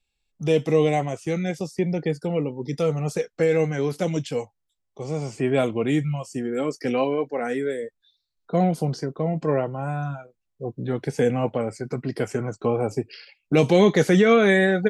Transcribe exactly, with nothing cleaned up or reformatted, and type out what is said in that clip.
De programación, eso siento que es como lo poquito de menos sé, pero me gusta mucho. Cosas así de algoritmos y videos que luego veo por ahí de cómo funciona, cómo programar, o yo qué sé, no, para ciertas aplicaciones, cosas así. Lo poco que sé yo es de